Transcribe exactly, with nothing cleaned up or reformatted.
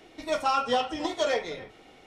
के साथ ज्यादती नहीं करेंगे।